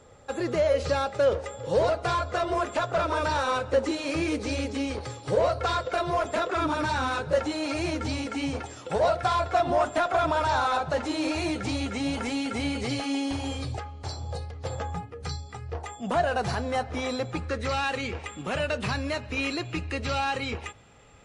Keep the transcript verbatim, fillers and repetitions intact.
देशात होतात मोठ्या प्रमाणात जी जी जी होतात मोठ्या प्रमाणात जी जी जी होतात मोठ्या प्रमाणात जी जी जी जी जी जी भरड धान्यातील पीक ज्वारी भरड धान्यातील पीक ज्वारी